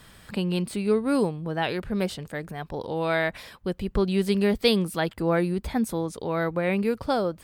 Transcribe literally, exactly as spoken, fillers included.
walking into your room without your permission, for example, or with people using your things like your utensils or wearing your clothes.